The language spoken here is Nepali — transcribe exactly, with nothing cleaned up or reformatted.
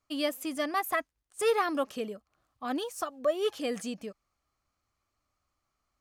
यस सिजनमा साँच्चै राम्रो खेल्यो अनि सबै खेल जित्यो।